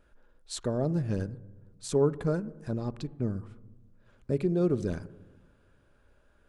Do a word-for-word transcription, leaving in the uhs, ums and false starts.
Scar on the head, sword cut, and optic nerve. Make a note of that.